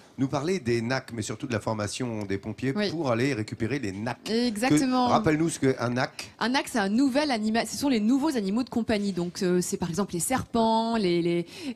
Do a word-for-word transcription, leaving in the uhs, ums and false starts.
nous parler des N A C, mais surtout de la formation des pompiers oui. pour aller récupérer les N A C. Exactement. Rappelle-nous ce qu'est un N A C. Un N A C, c'est un nouvel animal. Ce sont les nouveaux animaux de compagnie. Donc, euh, c'est par exemple les serpents, les, les,